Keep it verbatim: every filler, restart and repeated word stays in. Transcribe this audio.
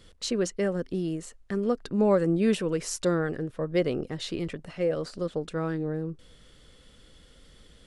She was ill at ease, and looked more than usually stern and forbidding as she entered the Hales' little drawing-room.